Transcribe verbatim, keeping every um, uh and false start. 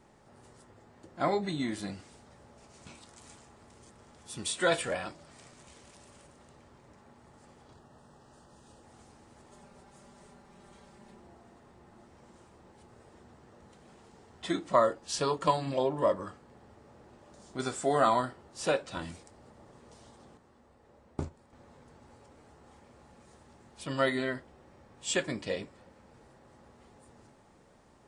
I will be using some stretch wrap two-part silicone mold rubber with a four hour set time, some regular shipping tape,